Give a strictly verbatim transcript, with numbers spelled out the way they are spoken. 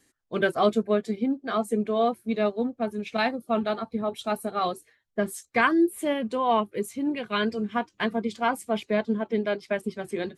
Und das Auto wollte hinten aus dem Dorf wieder rum, quasi eine Schleife fahren und dann auf die Hauptstraße raus. Das ganze Dorf ist hingerannt und hat einfach die Straße versperrt und hat den dann, ich weiß nicht, was sie